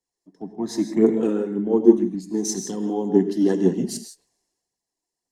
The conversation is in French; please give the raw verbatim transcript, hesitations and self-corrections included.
À propos, c'est que euh, le monde du business, c'est un monde qui a des risques.